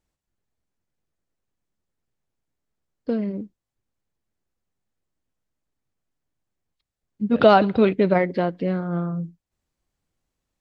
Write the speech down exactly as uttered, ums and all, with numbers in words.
तो दुकान खोल के बैठ जाते हैं, हाँ।